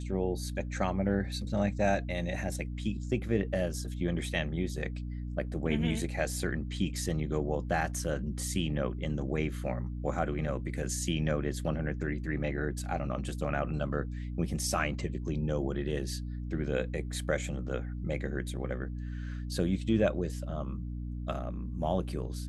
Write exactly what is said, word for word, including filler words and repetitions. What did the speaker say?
orchestral spectrometer, something like that, and it has like peak. Think of it as, if you understand music, like the way mm-hmm. music has certain peaks, and you go, well, that's a C note in the waveform. Well, how do we know? Because C note is one hundred thirty-three megahertz. I don't know. I'm just throwing out a number. And we can scientifically know what it is through the expression of the megahertz or whatever. So you could do that with um, um, molecules.